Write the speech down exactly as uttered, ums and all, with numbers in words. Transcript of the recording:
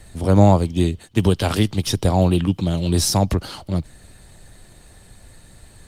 vraiment avec des, des boîtes à rythme, et cetera. On les loupe, on les sample, on a